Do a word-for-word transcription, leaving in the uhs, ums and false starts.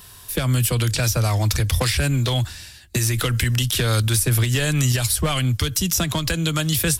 Fermeture de classe à la rentrée prochaine dans les écoles publiques de Sévrienne. Hier soir, une petite cinquantaine de manifestants